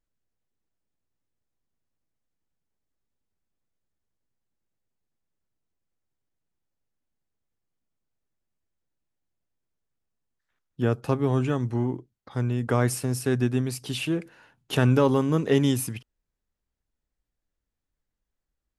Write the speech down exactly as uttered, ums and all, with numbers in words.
Ya tabii hocam, bu hani Gai Sensei dediğimiz kişi kendi alanının en iyisi bir